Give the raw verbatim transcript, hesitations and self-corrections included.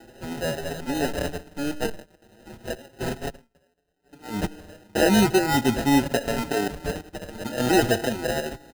anything you could do